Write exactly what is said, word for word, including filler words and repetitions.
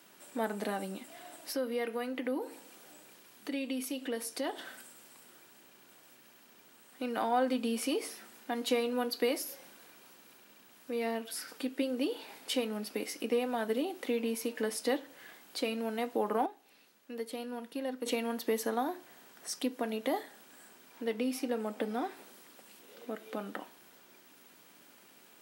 மறந்துடாதீங்க. So we are going to do three D C cluster in all the D Cs and chain one space. We are skipping the chain one space. இதே மாதிரி three D C cluster chain one போடுறோம். இந்த chain one கீழே இருக்க chain one space எல்லாம் skip பண்ணிட்டு இந்த D C ல மட்டும்தான் ஒர்க் பண்ணுறோம்.